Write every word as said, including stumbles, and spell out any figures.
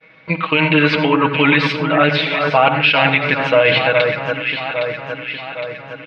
Gründe des Monopolisten als fadenscheinig bezeichnet.